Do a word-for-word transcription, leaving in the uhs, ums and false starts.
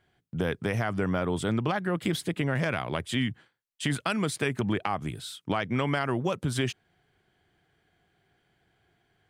that they have their medals, and the black girl keeps sticking her head out. Like she, she's unmistakably obvious. Like no matter what position.